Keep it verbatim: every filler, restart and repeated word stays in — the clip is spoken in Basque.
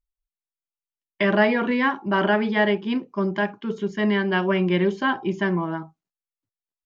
Errai-orria barrabilarekin kontaktu zuzenean dagoen geruza izango da.